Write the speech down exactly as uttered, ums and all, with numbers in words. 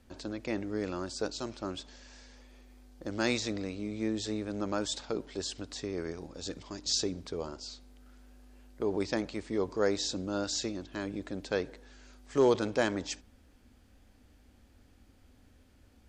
And again, realise that sometimes, amazingly, you use even the most hopeless material, as it might seem to us. Lord, we thank you for your grace and mercy and how you can take flawed and damaged